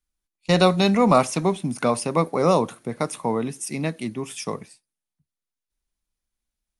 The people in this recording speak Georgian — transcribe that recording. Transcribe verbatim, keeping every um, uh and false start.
ხედავდნენ, რომ არსებობს მსგავსება ყველა ოთხფეხა ცხოველის წინა კიდურს შორის.